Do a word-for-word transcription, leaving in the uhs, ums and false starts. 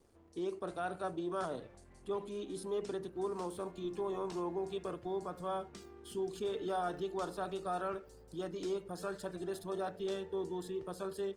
एक प्रकार का बीमा है, क्योंकि इसमें प्रतिकूल मौसम, कीटों एवं रोगों की प्रकोप अथवा सूखे या अधिक वर्षा के कारण यदि एक फसल क्षतिग्रस्त हो जाती है तो दूसरी फसल से